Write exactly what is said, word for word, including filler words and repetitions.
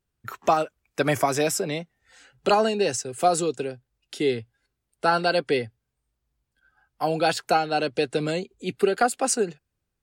que pá, também faz essa, né? Para além dessa, faz outra, que é, está a andar a pé. Há um gajo que está a andar a pé também e por acaso passa-lhe.